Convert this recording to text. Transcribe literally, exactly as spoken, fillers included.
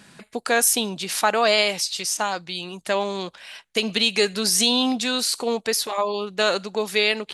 Época assim de faroeste, sabe? Então tem briga dos índios com o pessoal da- do governo